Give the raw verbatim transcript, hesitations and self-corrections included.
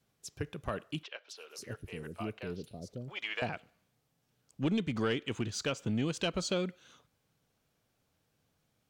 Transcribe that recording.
It's picked apart each episode of your favorite podcast. favorite podcast. We do that. Wouldn't it be great if we discussed the newest episode